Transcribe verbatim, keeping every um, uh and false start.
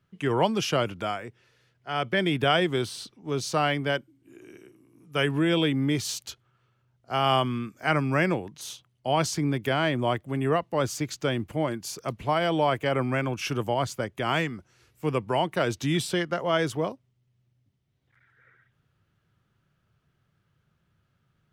You were on the show today. Uh, Benny Davis was saying that they really missed um, Adam Reynolds icing the game. Like when you're up by sixteen points, a player like Adam Reynolds should have iced that game for the Broncos. Do you see it that way as well?